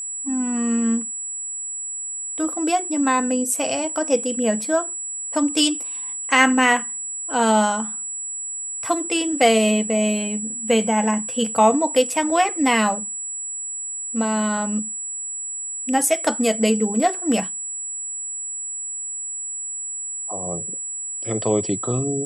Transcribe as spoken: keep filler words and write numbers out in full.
Ừm, tôi không biết nhưng mà mình sẽ có thể tìm hiểu trước thông tin. À mà ờ, thông tin về về về Đà Lạt thì có một cái trang web nào mà nó sẽ cập nhật đầy đủ nhất không nhỉ? Ờ, theo tôi thì cứ